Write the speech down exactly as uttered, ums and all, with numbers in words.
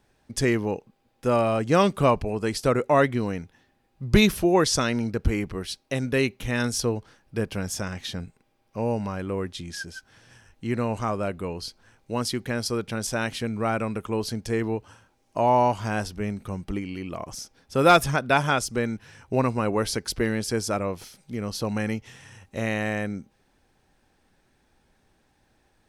table, the young couple, they started arguing before signing the papers, and they canceled the transaction. Oh, my Lord Jesus. You know how that goes. Once you cancel the transaction right on the closing table, all has been completely lost. So that's that has been one of my worst experiences out of, you know, so many. And